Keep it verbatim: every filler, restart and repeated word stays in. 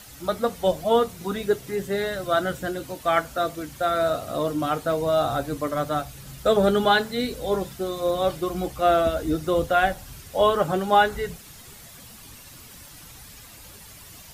मतलब बहुत बुरी गति से वानर सैनिक को काटता पीटता और मारता हुआ आगे बढ़ रहा था। तब हनुमान जी और उस और दुर्मुख का युद्ध होता है और हनुमान जी